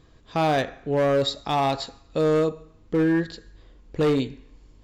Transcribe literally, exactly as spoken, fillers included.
I was at a bird play.